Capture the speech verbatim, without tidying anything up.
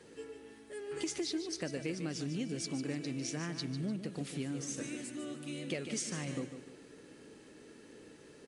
Que estejamos cada vez mais unidas com grande amizade e muita confiança. Quero que saibam